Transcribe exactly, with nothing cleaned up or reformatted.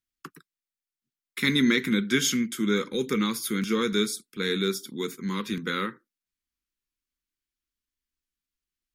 Can you make an addition to the Openers to Enjoy This playlist with Martin Bear?